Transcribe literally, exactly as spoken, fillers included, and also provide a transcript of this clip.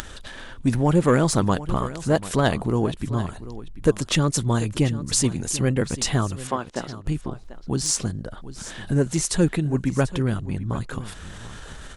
with whatever else I might plant, for that flag would always be mine, that the chance of my again receiving the surrender of a town of five thousand people was slender, and that this token would be wrapped around me in my coffin.